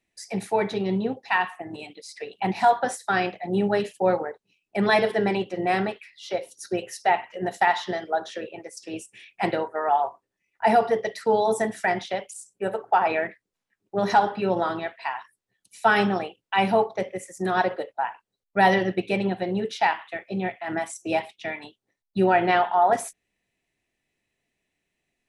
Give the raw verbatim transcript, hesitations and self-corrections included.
in forging a new path in the industry and help us find a new way forward in light of the many dynamic shifts we expect in the fashion and luxury industries and overall. I hope that the tools and friendships you have acquired will help you along your path. Finally, I hope that this is not a goodbye, rather the beginning of a new chapter in your M S B F journey. You are now all